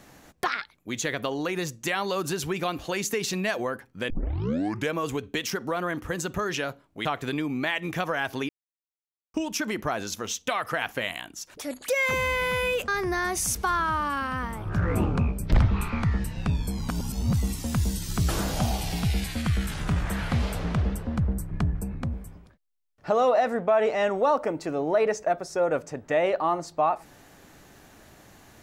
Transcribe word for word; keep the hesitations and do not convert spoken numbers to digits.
We check out the latest downloads this week on PlayStation Network, the demos with Bit Trip Runner and Prince of Persia. We talk to the new Madden cover athlete. Cool trivia prizes for StarCraft fans. Today on the Spy. Hello everybody and welcome to the latest episode of Today on the Spot.